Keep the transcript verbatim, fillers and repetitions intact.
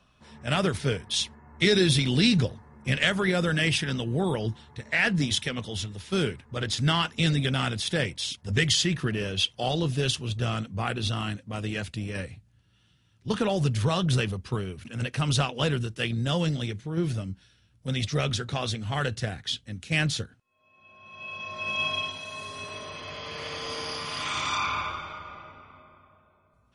and other foods. It is illegal in every other nation in the world to add these chemicals in the food, but it's not in the United States. The big secret is all of this was done by design by the F D A. Look at all the drugs they've approved, and then it comes out later that they knowingly approve them when these drugs are causing heart attacks and cancer.